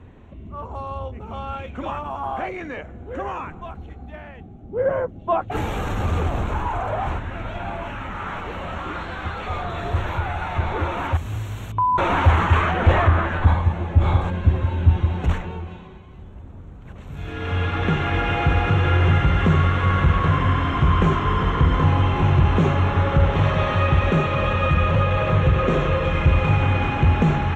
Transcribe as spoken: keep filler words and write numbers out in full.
Oh my Come God! Come on, hang in there! We're Come on! We're fucking dead! We're fucking...